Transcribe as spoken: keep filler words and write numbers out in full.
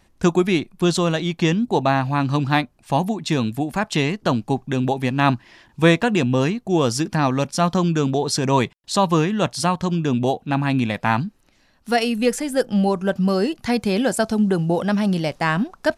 Thưa quý vị, vừa rồi là ý kiến của bà Hoàng Hồng Hạnh, Phó Vụ trưởng Vụ Pháp chế Tổng cục Đường bộ Việt Nam về các điểm mới của dự thảo Luật Giao thông Đường bộ sửa đổi so với Luật Giao thông Đường bộ năm hai nghìn không trăm lẻ tám. Vậy việc xây dựng một luật mới thay thế Luật Giao thông Đường bộ năm hai nghìn không trăm lẻ tám cấp